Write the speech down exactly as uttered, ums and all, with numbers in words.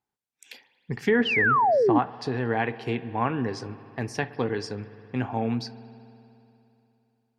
McPherson sought to eradicate modernism and secularism in homes